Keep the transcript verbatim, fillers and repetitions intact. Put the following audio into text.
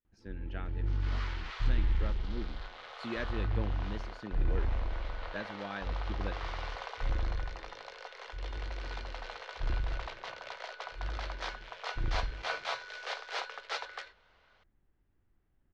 and Jonathan saying throughout the movie, so you actually like don't miss a single word. That's why like people that